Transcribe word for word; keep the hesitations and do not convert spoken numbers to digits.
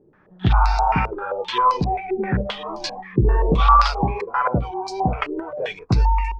I love your nigga. Take it to me.